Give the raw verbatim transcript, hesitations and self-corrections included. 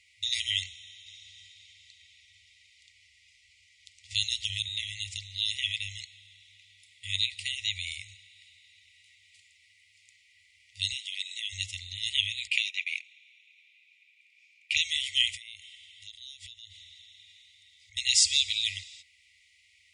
فنجعل لعنة الله على من؟ على الكاذبين. فنجعل لعنة الله على الكاذبين كما يجمع في الرافضة من أسباب اللعنة.